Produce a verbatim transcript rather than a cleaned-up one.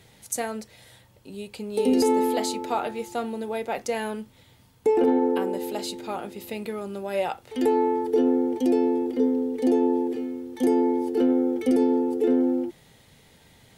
sound. You can use the fleshy part of your thumb on the way back down and the fleshy part of your finger on the way up.